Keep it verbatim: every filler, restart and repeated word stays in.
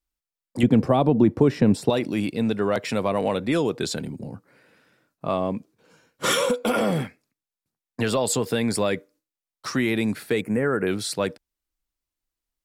you can probably push him slightly in the direction of, I don't want to deal with this anymore. Um, there's also things like creating fake narratives, like